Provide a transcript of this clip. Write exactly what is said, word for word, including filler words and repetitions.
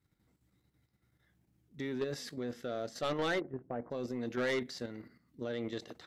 do this with uh, sunlight just by closing the drapes and letting just a